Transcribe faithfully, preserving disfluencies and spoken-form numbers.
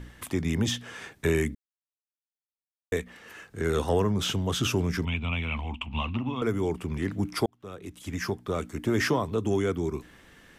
dediğimiz e, e, havanın ısınması sonucu meydana gelen hortumlardır. Bu öyle bir hortum değil. Bu çok daha etkili, çok daha kötü ve şu anda doğuya doğru